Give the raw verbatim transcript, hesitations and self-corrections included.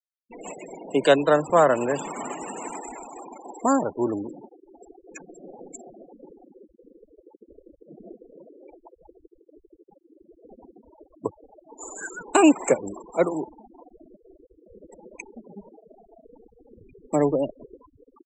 Ikan transparan guys. Mana gulung? Angkat. Aduh. Mana bukannya?